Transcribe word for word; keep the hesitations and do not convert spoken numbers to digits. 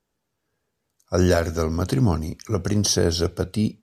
Al llarg del matrimoni, la princesa patí